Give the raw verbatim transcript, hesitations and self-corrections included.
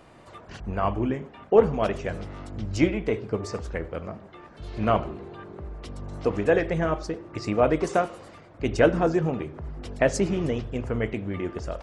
ना भूलें और हमारे चैनल जीडी टेकी को भी सब्सक्राइब करना ना भूलें। तो विदा लेते हैं आपसे इसी वादे के साथ कि जल्द हाजिर होंगे ऐसी ही नई इंफॉर्मेटिव वीडियो के साथ।